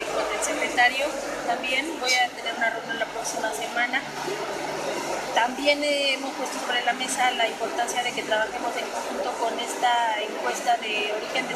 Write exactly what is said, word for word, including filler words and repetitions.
El secretario también, voy a tener una reunión la próxima semana. También hemos puesto sobre la mesa la importancia de que trabajemos en conjunto con esta encuesta de origen de